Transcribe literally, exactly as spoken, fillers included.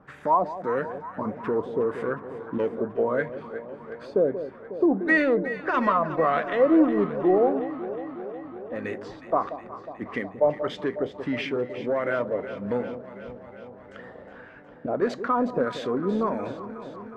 Foster on Pro Surfer, local boy, said, "Too big, come on, bro, Eddie would go." And it stuck. Became bumper stickers, t-shirts, whatever, boom. Now this contest, so you know,